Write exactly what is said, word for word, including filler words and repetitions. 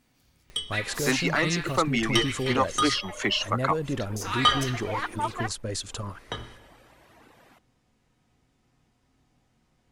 sind die einzige Familie, die noch frischen Fisch verkauft.